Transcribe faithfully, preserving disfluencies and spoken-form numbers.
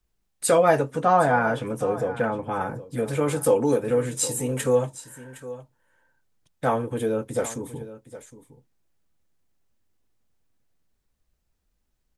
郊外的步道呀，什么走一走，这样的话，有的时候是走路，有的时候是骑自行车，这样就会觉得比较舒服。